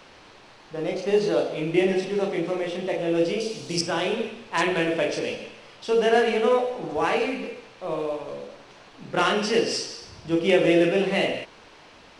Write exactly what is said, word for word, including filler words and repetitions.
The next is uh, Indian Institute of Information Technology, Design and Manufacturing. So there are, you know, wide uh, branches जो कि available हैं